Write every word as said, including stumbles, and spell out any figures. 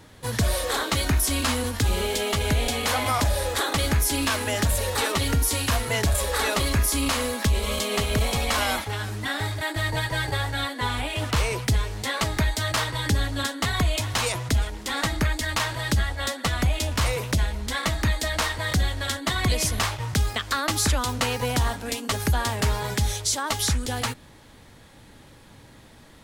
I'm into you, yeah. Come on. I'm into you. I'm into you. I'm into you. I'm into you. I'm into you, yeah. Na na na na na na na na. Hey. Na na na na na na na na. Yeah. Na na na na na na na na. Hey. Na na na na na na na na. Listen, now I'm strong, baby. I bring the fire on. Sharpshooter, you.